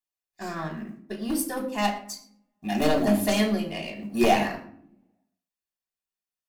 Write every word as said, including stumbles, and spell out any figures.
Um, but you still kept my middle name. The family name. Yeah.